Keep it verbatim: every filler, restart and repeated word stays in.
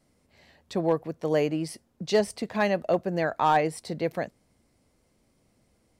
to work with the ladies, just to kind of open their eyes to different